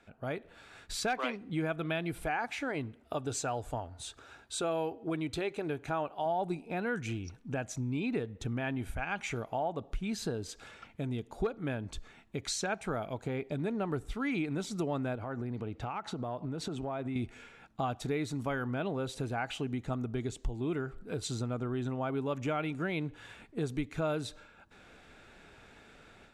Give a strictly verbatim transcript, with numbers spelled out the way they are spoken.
right? Second, right. you have the manufacturing of the cell phones. So when you take into account all the energy that's needed to manufacture all the pieces and the equipment, et cetera, okay? And then number three, and this is the one that hardly anybody talks about, and this is why the uh, today's environmentalist has actually become the biggest polluter. This is another reason why we love Johnny Green, is because